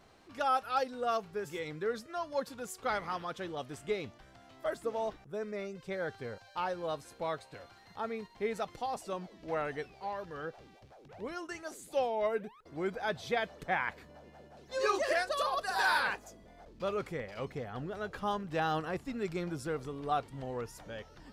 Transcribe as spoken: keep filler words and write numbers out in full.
God, I love this game. There's no word to describe how much I love this game. First of all, the main character. I love Sparkster. I mean, he's a possum wearing an armor, wielding a sword with a jetpack. You, you can't top that! that! But okay, okay, I'm gonna calm down. I think the game deserves a lot more respect.